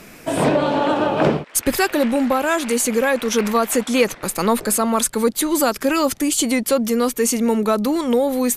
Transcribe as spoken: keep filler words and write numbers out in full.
Спектакль «Бумбараш» здесь играют уже двадцать лет. Постановка самарского ТЮЗа открыла в тысяча девятьсот девяносто седьмом году новую